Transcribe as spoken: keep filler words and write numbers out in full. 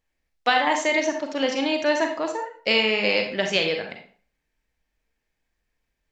para hacer esas postulaciones y todas esas cosas, eh, lo hacía yo también.